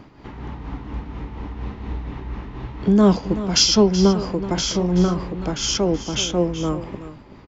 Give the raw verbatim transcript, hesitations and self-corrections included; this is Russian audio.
нахуй пошел нахуй пошел нахуй пошел пошел нахуй